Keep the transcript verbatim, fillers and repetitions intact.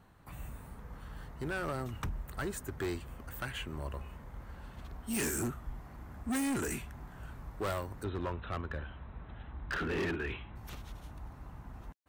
You know, um, I used to be a fashion model. You? Really? Well, it was a long time ago. Clearly.